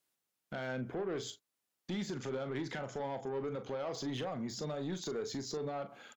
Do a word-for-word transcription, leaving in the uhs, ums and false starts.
And Porter's decent for them, but he's kind of fallen off a little bit in the playoffs. He's young. He's still not used to this. He's still not